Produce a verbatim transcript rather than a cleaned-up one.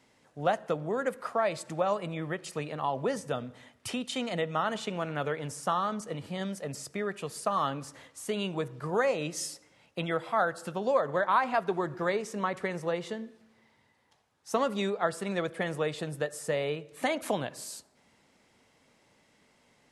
Let the word of Christ dwell in you richly in all wisdom, teaching and admonishing one another in psalms and hymns and spiritual songs, singing with grace in your hearts to the Lord. Where I have the word grace in my translation, some of you are sitting there with translations that say thankfulness.